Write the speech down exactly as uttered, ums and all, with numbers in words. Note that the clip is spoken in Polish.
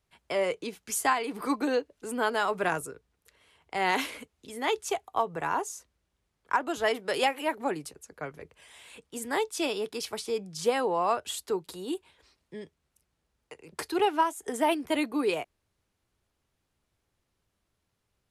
e, i wpisali w Google znane obrazy. E, I znajdźcie obraz albo rzeźbę, jak, jak wolicie, cokolwiek. I znajdźcie jakieś właśnie dzieło sztuki, m, które was zaintryguje.